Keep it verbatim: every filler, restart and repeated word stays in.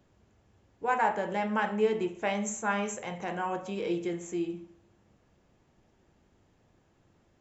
what are the landmarks near Defence Science and Technology Agency?